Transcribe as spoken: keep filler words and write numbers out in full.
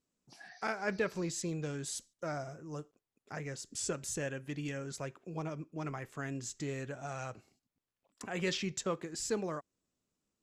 I, I've definitely seen those, uh, look, I guess, subset of videos. Like one of one of my friends did. Uh, I guess she took a similar